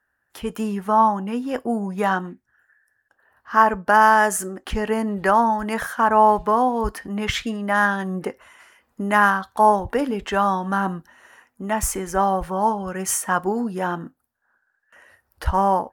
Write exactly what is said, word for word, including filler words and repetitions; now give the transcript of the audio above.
که دیوانه اویم. هر بزم که رندان خرابات نشینند، نه قابل جامم نه سزاوار سبویم. تا